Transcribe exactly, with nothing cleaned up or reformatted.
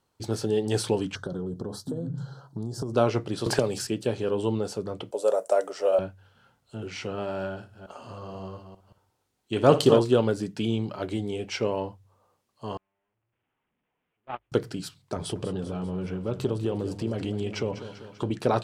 sme sa neslovíčkarili proste. Mm. Mne sa zdá, že pri sociálnych sieťach je rozumné sa na to pozerať tak, že, že uh, je veľký rozdiel medzi tým, ak je niečo uh, aspekty tam sú pre mňa zaujímavé, že je veľký rozdiel medzi tým, ak je niečo akoby krátko